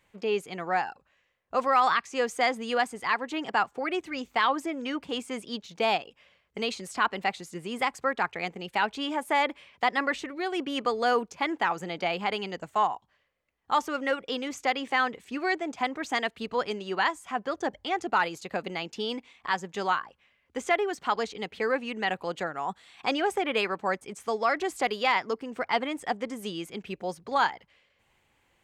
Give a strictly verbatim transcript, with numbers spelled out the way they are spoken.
days in a row. Overall, Axios says the U S is averaging about forty-three thousand new cases each day. The nation's top infectious disease expert, Doctor Anthony Fauci, has said that number should really be below ten thousand a day heading into the fall. Also of note, a new study found fewer than ten percent of people in the U S have built up antibodies to COVID nineteen as of July. The study was published in a peer-reviewed medical journal, and U S A Today reports it's the largest study yet looking for evidence of the disease in people's blood.